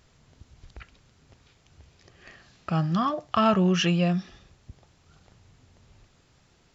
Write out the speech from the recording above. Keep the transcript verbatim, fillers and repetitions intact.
канал оружие